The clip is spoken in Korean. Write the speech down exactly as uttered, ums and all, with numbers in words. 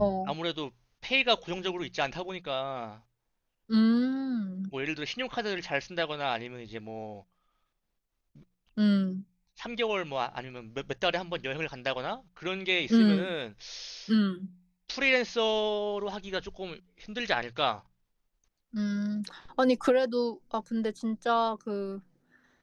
어, 아무래도 페이가 고정적으로 있지 않다 보니까 음, 뭐 예를 들어 신용카드를 잘 쓴다거나 아니면 이제 뭐 음, 삼 개월 뭐 아- 아니면 몇, 몇 달에 한 번 여행을 간다거나 그런 게 음, 있으면은 음, 프리랜서로 하기가 조금 힘들지 않을까? 음. 아니, 그래도, 아, 근데 진짜 그,